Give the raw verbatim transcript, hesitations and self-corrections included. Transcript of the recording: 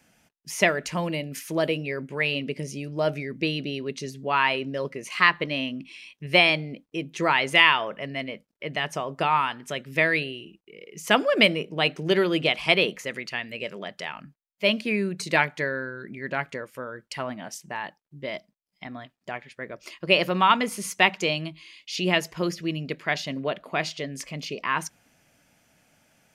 serotonin flooding your brain because you love your baby, which is why milk is happening, then it dries out and then it that's all gone. It's like very, some women like literally get headaches every time they get a letdown. Thank you to doctor, your doctor for telling us that bit, Emily, Doctor Sprago. Okay, if a mom is suspecting she has post-weaning depression, what questions can she ask?